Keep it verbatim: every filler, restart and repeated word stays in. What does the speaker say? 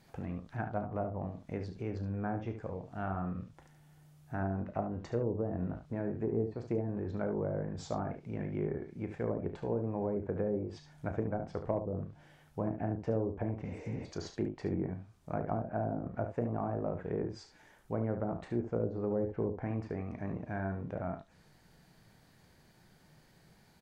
happening at that level is is magical. Um, and until then, you know, it's just the end is nowhere in sight. You know, you you feel like you're toiling away for days, and I think that's a problem. When until the painting needs to speak to you. Like I, um, a thing I love is when you're about two thirds of the way through a painting and and uh,